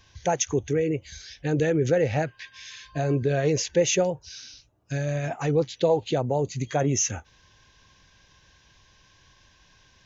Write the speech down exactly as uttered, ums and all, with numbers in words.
tactical training, and I'm very happy. And uh, in special, uh, I want to talk about the Carissa.